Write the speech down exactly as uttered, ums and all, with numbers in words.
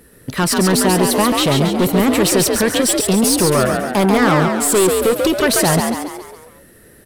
Customer satisfaction with mattresses purchased in-store. And now, save fifty percent